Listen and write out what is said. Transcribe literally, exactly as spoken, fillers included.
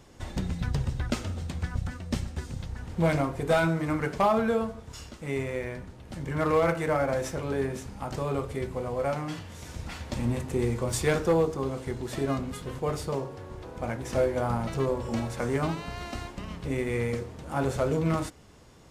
Bueno, ¿qué tal? Mi nombre es Pablo. Eh, en primer lugar quiero agradecerles a todos los que colaboraron en este concierto, todos los que pusieron su esfuerzo para que salga todo como salió, eh, a los alumnos.